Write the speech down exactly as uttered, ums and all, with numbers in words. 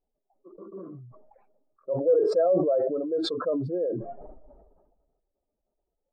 of what it sounds like when a missile comes in.